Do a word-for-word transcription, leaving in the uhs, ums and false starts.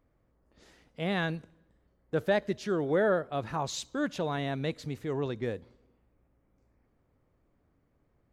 And the fact that you're aware of how spiritual I am makes me feel really good.